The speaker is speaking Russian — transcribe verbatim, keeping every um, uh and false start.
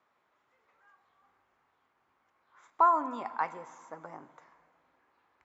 вполне одесса бэнд